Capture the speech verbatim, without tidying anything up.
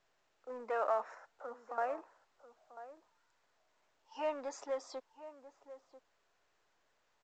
window of profile. Here in this list,